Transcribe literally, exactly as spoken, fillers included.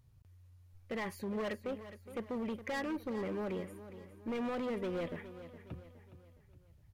Tras su muerte, se publicaron sus memorias, "Memorias de guerra".